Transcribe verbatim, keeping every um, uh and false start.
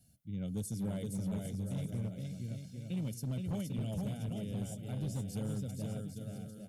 You know, this is right. This is right. Anyway, so my point in all that is I just observed that